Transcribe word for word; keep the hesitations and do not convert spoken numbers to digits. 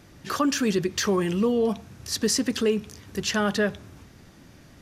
Contrary to Victorian law, specifically the Charter